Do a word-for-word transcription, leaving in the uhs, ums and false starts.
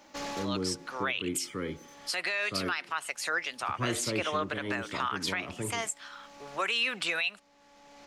Then looks we'll great. Through. So go so to my plastic surgeon's office to get a little bit of Botox, right? He says, what are you doing?